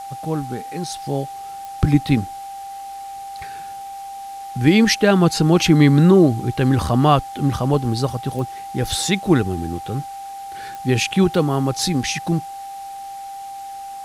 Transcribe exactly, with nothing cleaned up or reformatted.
הכל ואין ספור פליטים. ואם שתי המעצמות שמימנו את המלחמה, המלחמות במזרח התיכון יפסיקו לממן אותן, וישקיעו את המאמצים שיקום